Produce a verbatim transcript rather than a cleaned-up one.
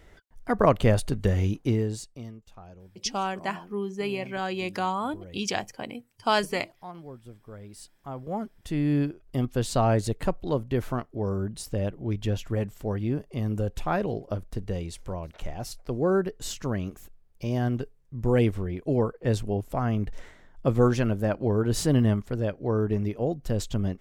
Our broadcast today is entitled چهارده روزه رایگان ایجاد کنید. تازه on words of grace, I want to emphasize a couple of different words that we just read for you in the title of today's broadcast. The word strength and bravery, or as we'll find a version of that word, a synonym for that word in the Old Testament